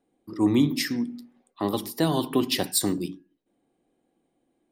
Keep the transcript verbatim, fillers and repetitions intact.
румынчууд хангалттай холдуулж чадсангүй.